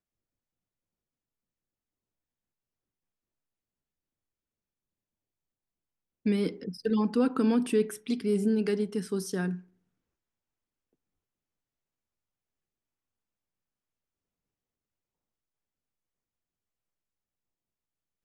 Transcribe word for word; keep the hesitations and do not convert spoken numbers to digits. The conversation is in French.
Mais selon toi, comment tu expliques les inégalités sociales?